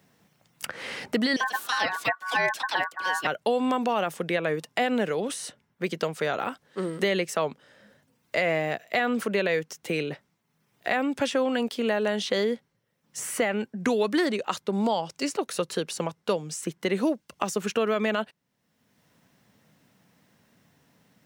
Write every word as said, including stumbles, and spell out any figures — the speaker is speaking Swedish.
Det blir lite för, för om man bara får dela ut en ros, vilket de får göra. Mm. Det är liksom eh, en får dela ut till en person, en kille eller en tjej. Sen då blir det ju automatiskt också typ som att de sitter ihop. Alltså förstår du vad jag menar?